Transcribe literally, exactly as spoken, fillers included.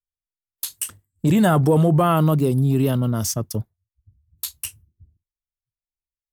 iri na abụọ mụbaa anọ ga-enye iri anọ na asatọ.